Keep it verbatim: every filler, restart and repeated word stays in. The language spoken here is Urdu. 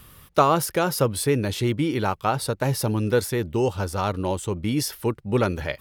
طاس کا سب سے نشیبی علاقہ سطح سمندر سے دو ہزار نو سو بیس فٹ بلند ہے۔